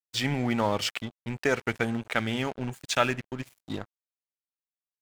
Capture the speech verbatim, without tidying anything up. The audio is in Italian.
Jim Wynorski interpreta in un cameo un ufficiale di polizia.